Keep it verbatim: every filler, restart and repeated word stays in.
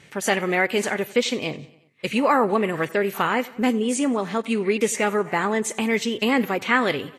percent of Americans are deficient in. If you are a woman over thirty-five, magnesium will help you rediscover balance, energy, and vitality.